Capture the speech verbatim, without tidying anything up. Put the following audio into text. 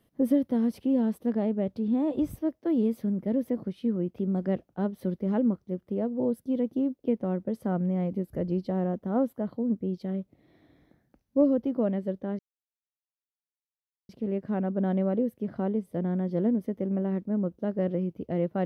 सरताज की आस लगाए बैठी हैं। इस वक्त तो ये सुनकर उसे खुशी हुई थी, मगर अब सूरत हाल मुख्तलिफ थी। अब वो उसकी रकीब के तौर पर सामने आई थी। उसका जी चाह रहा था उसका खून पी जाए। वो होती कौन है सरताज के लिए खाना बनाने वाली? उसकी खालिस जनाना जलन उसे तिलमिलाहट में मुब्तला कर रही थी। अरे